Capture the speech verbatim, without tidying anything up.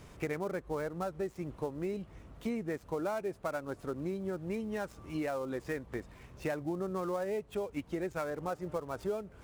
Queremos recoger más de cinco mil kits escolares para nuestros niños, niñas y adolescentes. Si alguno no lo ha hecho y quiere saber más información,